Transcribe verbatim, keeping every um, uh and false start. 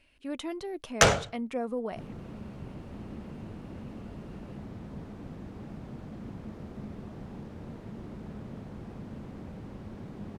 He returned to her carriage and drove away.